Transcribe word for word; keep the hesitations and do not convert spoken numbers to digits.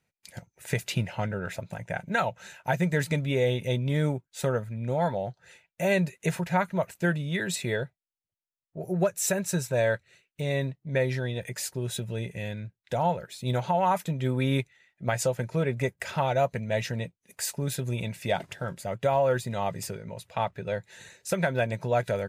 fifteen hundred or something like that. No, I think there's going to be a, a new sort of normal. And if we're talking about thirty years here, what sense is there in measuring it exclusively in dollars? You know, how often do we, myself included, get caught up in measuring it exclusively in fiat terms? Now, dollars, you know, obviously the most popular. Sometimes I neglect other